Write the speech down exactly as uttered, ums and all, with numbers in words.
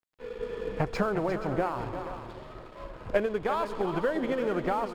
have turned away from God. And in the gospel, at the very beginning of the gospel,